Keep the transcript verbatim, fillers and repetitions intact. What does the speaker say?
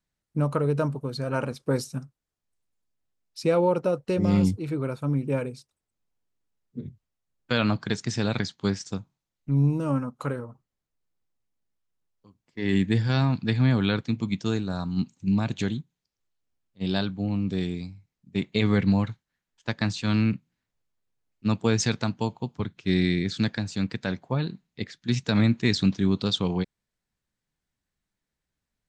No creo que tampoco sea la respuesta. Sí aborda temas Sí, y figuras familiares. pero no crees que sea la respuesta. No, no creo. Ok, deja, déjame hablarte un poquito de la M- Marjorie, el álbum de, de Evermore. Esta canción no puede ser tampoco porque es una canción que tal cual, explícitamente es un tributo a su abuelo.